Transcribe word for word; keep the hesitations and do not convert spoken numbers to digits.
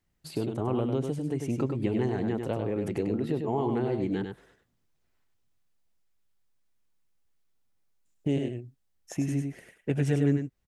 Estamos hablando de sesenta y cinco millones de años atrás, obviamente, que evolucionó a una gallina. Eh, sí, sí, especialmente.